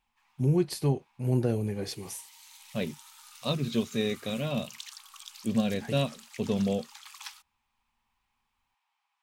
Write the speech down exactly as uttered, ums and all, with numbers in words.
もう一度問題をお願いします。はい。ある女性から生まれはい。た子供